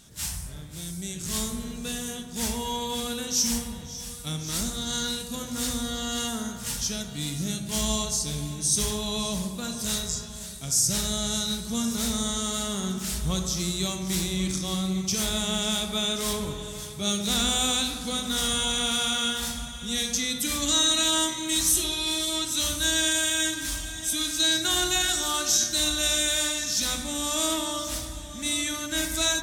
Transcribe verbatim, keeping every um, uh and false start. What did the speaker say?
همه میخوان به قولشون عمل کنن، شبیه قاسم صحبت از عسل کنن. حاجیا میخوان کعبه رو بغل کنن، یکی تو حرم میسوزونه سوز ناله هاش دل شبا میونه